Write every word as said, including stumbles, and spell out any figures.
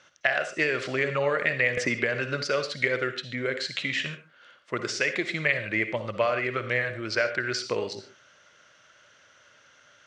As if Leonora and Nancy banded themselves together to do execution for the sake of humanity upon the body of a man who was at their disposal.